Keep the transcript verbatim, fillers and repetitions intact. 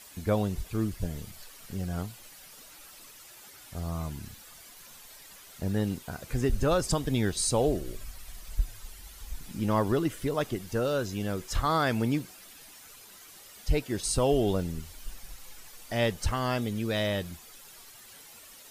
going through things, you know. Um, and then, because uh, it does something to your soul. You know, I really feel like it does. You know, time, when you take your soul and add time and you add